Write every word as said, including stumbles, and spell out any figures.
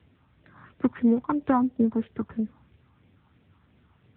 Почему контент недоступен?